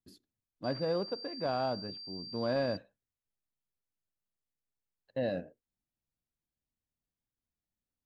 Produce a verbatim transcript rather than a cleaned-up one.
Mas é outra pegada, tipo, não é. É,